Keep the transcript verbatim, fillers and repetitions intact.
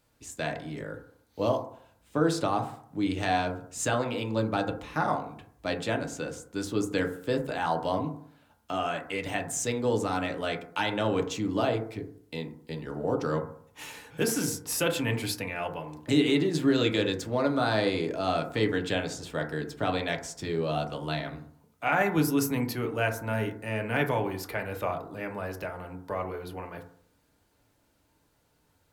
that year? Well, first off, we have Selling England by the Pound by Genesis. This was their fifth album. Uh, it had singles on it like I Know What You Like in, in Your Wardrobe. This is such an interesting album. It, it is really good. It's one of my uh, favorite Genesis records, probably next to uh, The Lamb. I was listening to it last night, and I've always kind of thought Lamb Lies Down on Broadway was one of my